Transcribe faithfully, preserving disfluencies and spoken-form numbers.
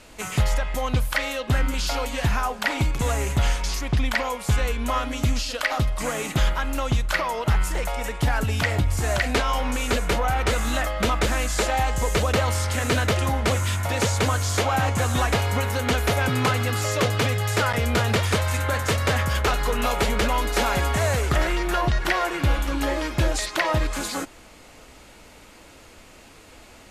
Step on the field, let me show you how we play. Strictly rose, mommy, you should upgrade. I know you're cold, I take you to Caliente. And I don't mean to brag or let my pain sag, but what else can I do with this much swagger? Like Rhythm F M, I am so big time, and I go love you long time. Hey, ain't no party like the Vegas party, cause when